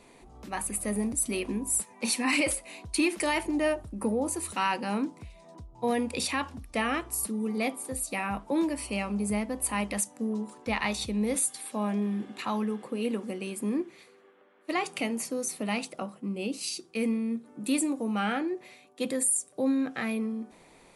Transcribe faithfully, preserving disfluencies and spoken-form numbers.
Was ist der Sinn des Lebens? Ich weiß, tiefgreifende, große Frage. Und ich habe dazu letztes Jahr ungefähr um dieselbe Zeit das Buch Der Alchemist von Paulo Coelho gelesen. Vielleicht kennst du es, vielleicht auch nicht. In diesem Roman geht es um ein